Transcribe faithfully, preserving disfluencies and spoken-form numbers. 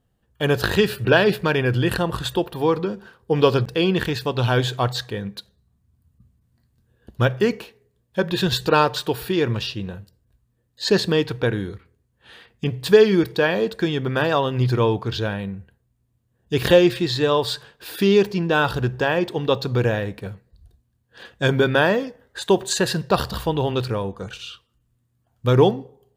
En het gif blijft maar in het lichaam gestopt worden, omdat het het enige is wat de huisarts kent. Maar ik heb dus een straatstoffeermachine. zes meter per uur. In twee uur tijd kun je bij mij al een niet-roker zijn. Ik geef je zelfs veertien dagen de tijd om dat te bereiken. En bij mij stopt zesentachtig van de honderd rokers. Waarom?